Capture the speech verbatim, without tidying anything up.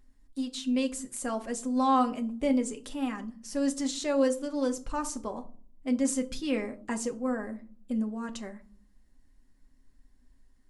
Each makes itself as long and thin as it can, so as to show as little as possible, and disappear, as it were, in the water.